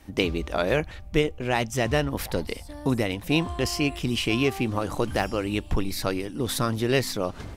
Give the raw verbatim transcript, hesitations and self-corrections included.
دیوید آیر به رد زدن افتاده. او در این فیلم قصه کلیشه‌ای فیلم‌های خود درباره پلیس‌های لس آنجلس را